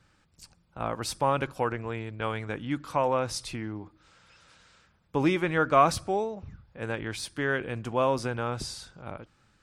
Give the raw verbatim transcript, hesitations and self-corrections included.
uh, respond accordingly, knowing that you call us to believe in your gospel and that your Spirit indwells in us uh,